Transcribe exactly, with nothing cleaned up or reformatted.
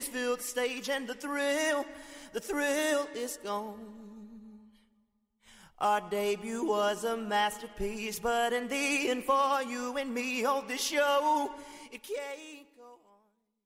Feel the stage and the thrill, the thrill is gone. Our debut was a masterpiece, but in the end for you and me, oh, this show, it can't go on.